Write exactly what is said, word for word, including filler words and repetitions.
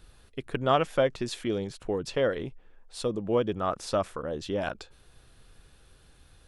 It could not affect his feelings towards Harry, so the boy did not suffer as yet.